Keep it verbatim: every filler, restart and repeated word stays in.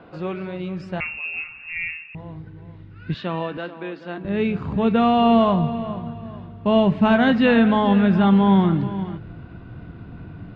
ظلم این سر به شهادت برسن. ای خدا با فرج امام زمان